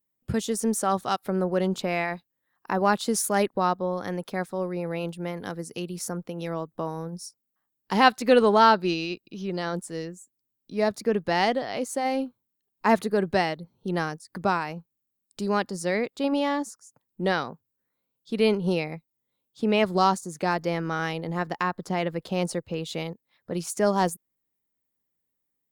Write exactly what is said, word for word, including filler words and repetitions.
pushes himself up from the wooden chair. I watch his slight wobble and the careful rearrangement of his eighty-something-year-old bones. I have to go to the lobby, he announces. You have to go to bed, I say. I have to go to bed, he nods. Goodbye. Do you want dessert, Jamie asks. No. He didn't hear. He may have lost his goddamn mind and have the appetite of a cancer patient, but he still has